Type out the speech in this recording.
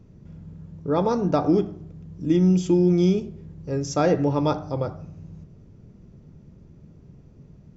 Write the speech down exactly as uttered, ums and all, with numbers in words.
Raman Daud Lim Soo Ngee and Syed Mohamed Ahmed